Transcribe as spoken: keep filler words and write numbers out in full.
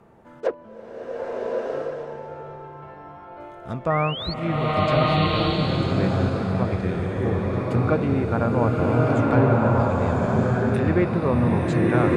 안방 크기는 괜찮았습니다. 네, 깔끔하게 되어 있고 등까지 갈아놓아서 아주 깔끔한 방이네요. 엘리베이터가 없는 오 층이라